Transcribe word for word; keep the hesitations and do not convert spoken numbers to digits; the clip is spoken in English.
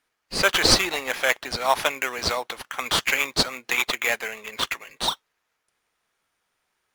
Such a ceiling effect is often the result of constraints on data gathering instruments.